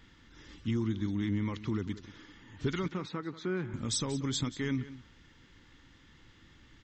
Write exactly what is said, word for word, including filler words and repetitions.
იურიდიული მიმართულებით. ვეტერანთა საგწე საუბრისაკენ